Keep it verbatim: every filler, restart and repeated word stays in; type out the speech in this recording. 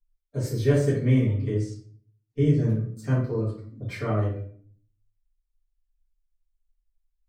A suggested meaning is heathen temple of a tribe.